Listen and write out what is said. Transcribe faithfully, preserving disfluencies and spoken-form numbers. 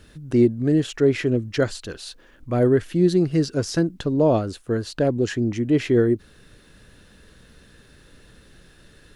the administration of justice by refusing his assent to laws for establishing judiciary